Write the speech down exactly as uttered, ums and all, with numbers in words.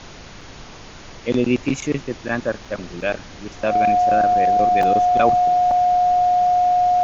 El edificio es de planta rectangular y está organizado alrededor de dos claustros.